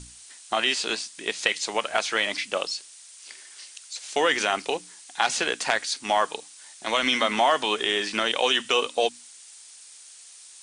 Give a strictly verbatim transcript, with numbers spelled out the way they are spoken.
Now these are the effects of what acid rain actually does. So for example, acid attacks marble. And what I mean by marble is, you know, all your build all